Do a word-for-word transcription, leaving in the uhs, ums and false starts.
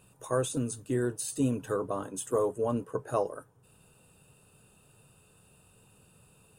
Parsons geared steam turbines drove one propeller.